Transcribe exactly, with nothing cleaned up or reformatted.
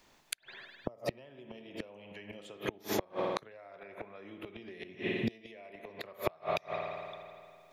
Martinelli merita un'ingegnosa truffa, creare con l'aiuto di lei dei diari contraffatti.